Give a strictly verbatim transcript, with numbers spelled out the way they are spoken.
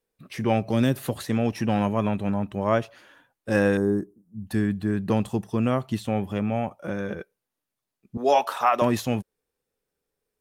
Tu dois en connaître forcément ou tu dois en avoir dans ton entourage, heu, de de d'entrepreneurs qui sont vraiment, heu, work hard, hein, ils sont